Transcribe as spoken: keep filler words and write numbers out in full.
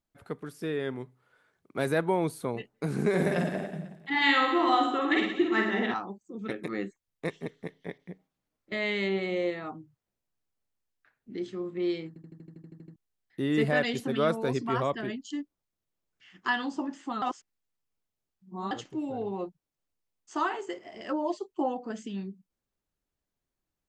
época por ser emo. Mas é bom o som. É, eu gosto também, mas é real, sou frango mesmo. É, deixa eu ver. E rap, Sertanejo você também eu gosta? ouço Hip hop? bastante. Ah, eu não sou muito fã. Só, Boto fé. tipo, só esse- eu ouço pouco, assim.